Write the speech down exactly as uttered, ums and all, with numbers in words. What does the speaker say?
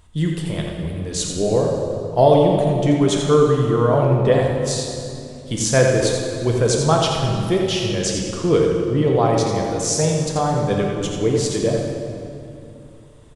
You can't win this war. All you can do is hurry your own deaths. He said this with as much conviction as he could, realizing at the same time that it was wasted effort.